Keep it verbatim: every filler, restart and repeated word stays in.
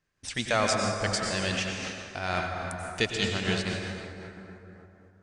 three thousand pixel image, um, fifteen hundred is going to